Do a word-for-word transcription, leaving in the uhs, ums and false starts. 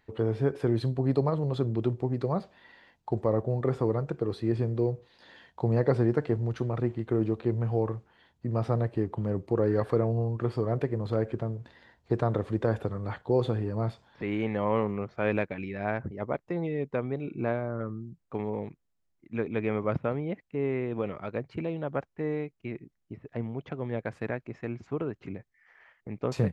ofrece servirse un poquito más, uno se embute un poquito más, comparado con un restaurante, pero sigue siendo comida caserita que es mucho más rica y creo yo que es mejor y más sana que comer por ahí afuera en un restaurante que no sabe qué tan, qué tan refritas estarán las cosas y demás. Sí, no, no sabe la calidad. Y aparte eh, también la mm, como lo, lo que me pasó a mí es que, bueno, acá en Chile hay una parte que, que es- hay mucha comida casera que es el sur de Chile. Entonces, Sí,